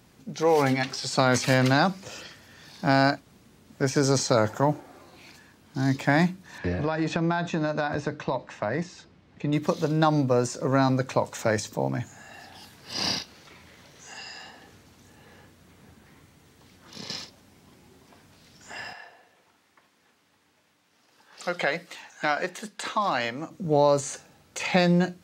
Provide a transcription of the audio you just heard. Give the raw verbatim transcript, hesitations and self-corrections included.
Drawing exercise here now. Uh, this is a circle. OK. Yeah. I'd like you to imagine that that is a clock face. Can you put the numbers around the clock face for me? OK. Now, if the time was ten